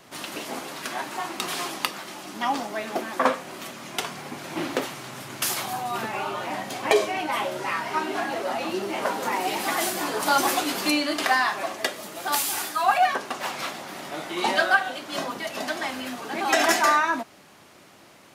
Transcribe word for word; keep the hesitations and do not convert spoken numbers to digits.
nấu một quay luôn ha. Mấy cái này là không có dự ý nè, khỏe, tôm không có gì kia nữa chị ta. Tôm gói á. Chị nó có những cái chiên mùi chứ, những cái này miên mùi nó thôi.